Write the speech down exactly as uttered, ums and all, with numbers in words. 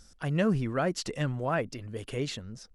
I know he writes to M. White in Vacations.